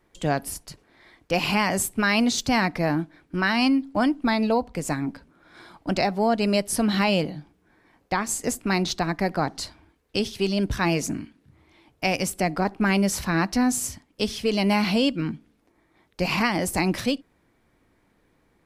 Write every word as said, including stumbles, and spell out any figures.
stürzt. Der Herr ist meine Stärke, mein und mein Lobgesang. Und er wurde mir zum Heil. Das ist mein starker Gott. Ich will ihn preisen. Er ist der Gott meines Vaters. Ich will ihn erheben. Der Herr ist ein Krieg.